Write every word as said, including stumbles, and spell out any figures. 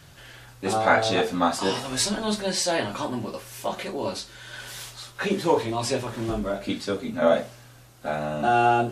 This uh, patch here for Massive. Oh, there was something I was going to say and I can't remember what the fuck it was. Keep talking, I'll see if I can remember it. Keep talking, alright. Um, um,